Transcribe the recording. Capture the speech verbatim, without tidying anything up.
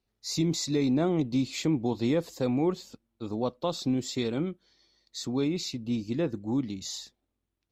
S yimeslayen-a i d-yekcem Buḍyaf tamurt d waṭas n usirem s wayes i d-yegla deg wul-is.